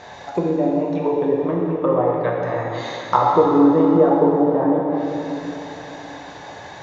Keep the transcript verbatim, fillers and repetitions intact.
तो विटामिन की वो प्लेसमेंट भी प्रोवाइड करते हैं। आपको मिलते हैं कि आपको विटामिन